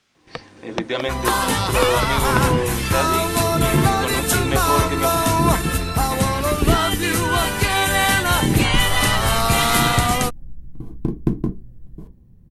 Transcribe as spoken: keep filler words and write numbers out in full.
Efectivamente, nuestro amigo Daddy, y bueno, es mejor que me...